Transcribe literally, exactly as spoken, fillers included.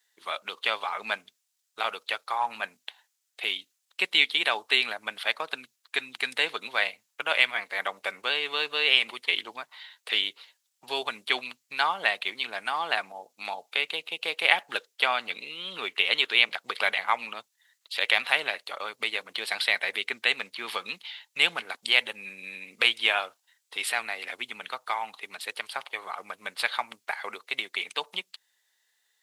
vợ được cho vợ mình, lo được cho con mình, thì cái tiêu chí đầu tiên là mình phải có tinh, kinh kinh tế vững vàng. Cái đó em hoàn toàn đồng tình với với với em của chị luôn á. Thì vô hình chung nó là kiểu như là nó là một một cái cái cái cái cái áp lực cho những người trẻ như tụi em, đặc biệt là đàn ông nữa, sẽ cảm thấy là trời ơi bây giờ mình chưa sẵn sàng tại vì kinh tế mình chưa vững. Nếu mình lập gia đình bây giờ thì sau này là ví dụ mình có con thì mình sẽ chăm sóc cho vợ mình, mình sẽ không tạo được cái điều kiện tốt nhất